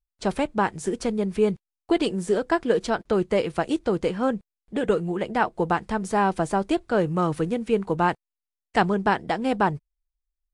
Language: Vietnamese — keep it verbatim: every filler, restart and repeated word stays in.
cho phép bạn giữ chân nhân viên, quyết định giữa các lựa chọn tồi tệ và ít tồi tệ hơn, đưa đội ngũ lãnh đạo của bạn tham gia và giao tiếp cởi mở với nhân viên của bạn. Cảm ơn bạn đã nghe bản